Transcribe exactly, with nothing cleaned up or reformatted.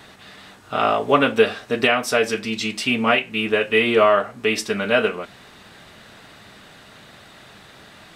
Uh, one of the, the downsides of D G T might be that they are based in the Netherlands.